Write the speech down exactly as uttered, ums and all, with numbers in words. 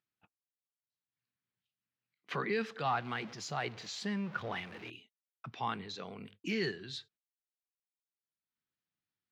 For if God might decide to send calamity upon his own, is